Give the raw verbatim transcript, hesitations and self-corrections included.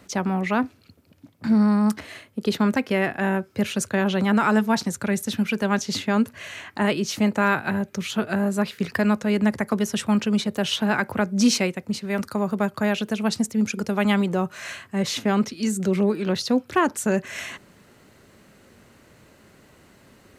może. Hmm, jakieś mam takie e, pierwsze skojarzenia, no ale właśnie, skoro jesteśmy przy temacie świąt e, i święta e, tuż e, za chwilkę, no to jednak ta kobiecość łączy mi się też e, akurat dzisiaj, tak mi się wyjątkowo chyba kojarzy też właśnie z tymi przygotowaniami do e, świąt i z dużą ilością pracy.